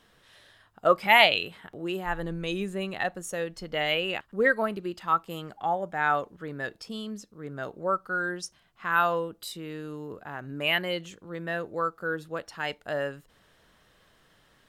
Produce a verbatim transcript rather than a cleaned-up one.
Okay, we have an amazing episode today. We're going to be talking all about remote teams, remote workers, how to uh, manage remote workers, what type of